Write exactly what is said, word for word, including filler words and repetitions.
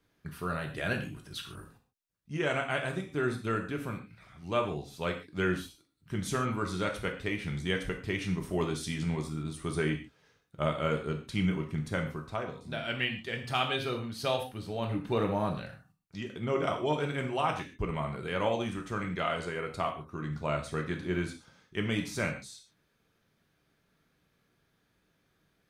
for an identity with this group. Yeah, and I, I think there's there are different levels. Like there's concern versus expectations. The expectation before this season was that this was a uh, a, a team that would contend for titles. No, I mean, and Tom Izzo himself was the one who put him on there. Yeah, no doubt. Well, and, and logic put him on there. They had all these returning guys. They had a top recruiting class, right? It, it is it made sense.